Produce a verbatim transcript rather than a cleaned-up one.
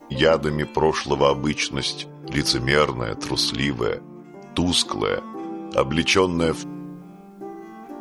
ядами прошлого обычность, лицемерная, трусливая, тусклая, облеченная в